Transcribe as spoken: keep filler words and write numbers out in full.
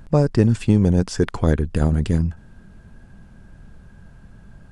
but in a few minutes it quieted down again.